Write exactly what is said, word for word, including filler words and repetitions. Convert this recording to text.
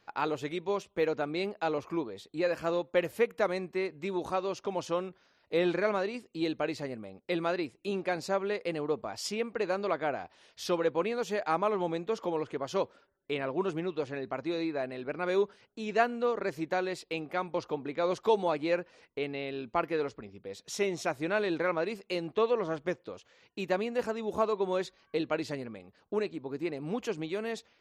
a los equipos, pero también a los clubes, y ha dejado perfectamente dibujados como son el Real Madrid y el Paris Saint-Germain. El Madrid, incansable en Europa, siempre dando la cara, sobreponiéndose a malos momentos como los que pasó en algunos minutos en el partido de ida en el Bernabéu y dando recitales en campos complicados como ayer en el Parque de los Príncipes. Sensacional el Real Madrid en todos los aspectos y también deja dibujado como es el Paris Saint-Germain, un equipo que tiene muchos millones